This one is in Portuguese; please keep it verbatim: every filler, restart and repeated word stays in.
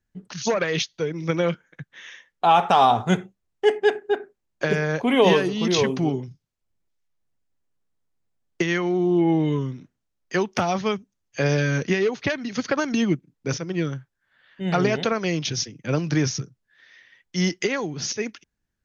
floresta, entendeu? Ah, tá. É, e Curioso, aí, curioso. tipo, eu. Eu tava. É, e aí eu fiquei, ami- fui ficando amigo dessa menina. Uhum. Aleatoriamente, assim. Era a Andressa. E eu sempre.